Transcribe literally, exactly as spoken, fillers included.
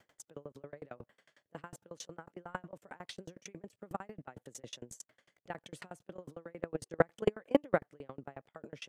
Hospital of Laredo. The hospital shall not be liable for actions or treatments provided by physicians. Doctors Hospital of Laredo is directly or indirectly owned by a partnership